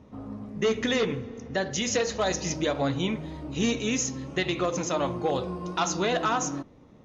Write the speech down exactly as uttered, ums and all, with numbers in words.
They claim that Jesus Christ, peace be upon him, he is the begotten Son of God, as well as